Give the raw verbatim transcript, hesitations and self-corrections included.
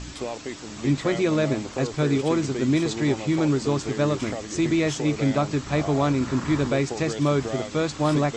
In twenty eleven, as per the orders of the Ministry of Human Resource Development, C B S E conducted Paper one in computer-based test mode for the first one lakh